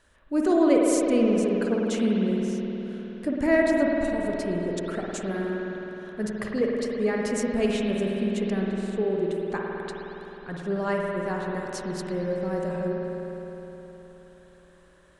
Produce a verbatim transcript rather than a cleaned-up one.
with all its stings and cold tumours, compared to the poverty that crept round and clipped the anticipation of the future down to sordid fact and life without an atmosphere of either hope.